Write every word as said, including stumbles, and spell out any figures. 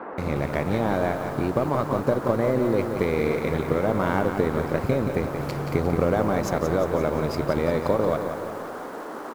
En La Cañada, y vamos a contar con él este, en el programa Arte de Nuestra Gente, que es un programa desarrollado por la Municipalidad de Córdoba.